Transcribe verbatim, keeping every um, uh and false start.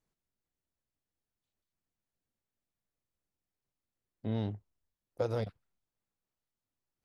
Hmm, pas dingue.